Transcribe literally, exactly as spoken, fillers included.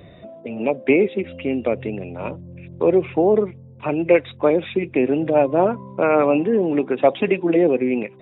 பார்த்தீங்கன்னா பேசிக் ஸ்கீம் பார்த்தீங்கன்னா ஒரு ஃபோர் ஹண்ட்ரட் ஸ்கொயர் ஃபீட் இருந்தால் தான் வந்து உங்களுக்கு சப்சிடிக்குள்ளேயே வருவீங்க.